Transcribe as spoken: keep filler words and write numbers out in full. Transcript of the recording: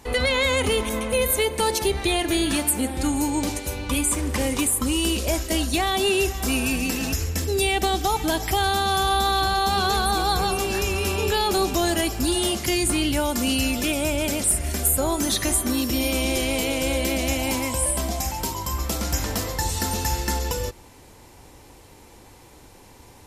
Двери и цветочки первые цветут. Песенка весны — это я и ты. Небо в облаках, голубой родник и зеленый лес, солнышко с небес.